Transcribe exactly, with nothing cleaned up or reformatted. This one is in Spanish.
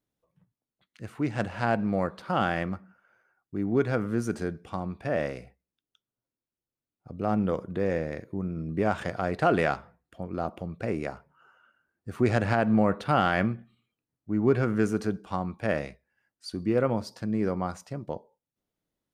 If we had had more time, we would have visited Pompeii. Hablando de un viaje a Italia, la Pompeia. If we had had more time, we would have visited Pompeii. Si hubiéramos tenido más tiempo,